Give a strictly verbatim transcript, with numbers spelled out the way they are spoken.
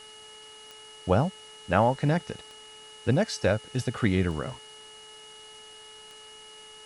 Well, now all connected. The next step is to create a row.